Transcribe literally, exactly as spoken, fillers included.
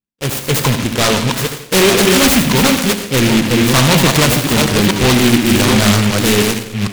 es, es complicado. El, el clásico, el, el famoso clásico entre el Poli y la UNAM, ¿vale?